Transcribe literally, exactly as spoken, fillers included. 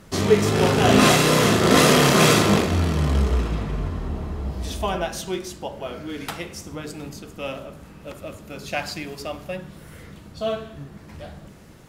Just find that sweet spot where it really hits the resonance of the of, of the chassis or something. So, yeah.